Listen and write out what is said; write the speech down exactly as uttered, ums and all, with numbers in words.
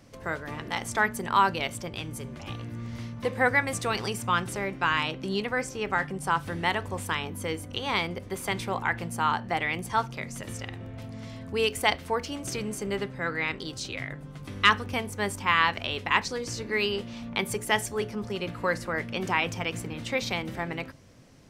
program that starts in August and ends in May. The program is jointly sponsored by the University of Arkansas for Medical Sciences and the Central Arkansas Veterans Healthcare System. We accept fourteen students into the program each year. Applicants must have a bachelor's degree and successfully completed coursework in dietetics and nutrition from an